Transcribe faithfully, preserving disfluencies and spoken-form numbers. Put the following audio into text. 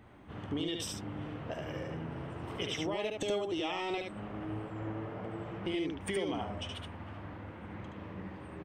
I mean, it's uh, it's right up there with the Ioniq in fuel mileage.